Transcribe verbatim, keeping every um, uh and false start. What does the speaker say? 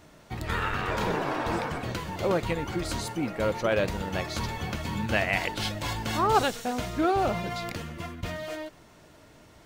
Oh, I can increase the speed. Gotta try that in the next match. Oh, that felt good.